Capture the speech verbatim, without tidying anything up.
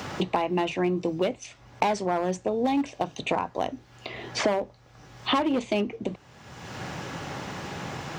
by measuring the width as well as the length of the droplet. So how do you think the